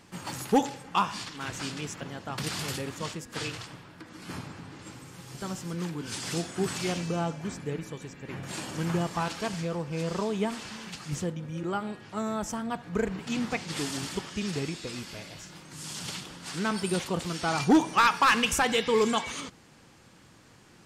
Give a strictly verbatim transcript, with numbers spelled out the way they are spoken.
Hook! Ah, masih miss ternyata hooknya dari sosis kering. Kita masih menunggu nih hook-hook yang bagus dari sosis kering. Mendapatkan hero-hero yang bisa dibilang uh, sangat berimpact gitu untuk tim dari P I P S. enam tiga skor sementara. Hook! Ah, panik saja itu Lunok.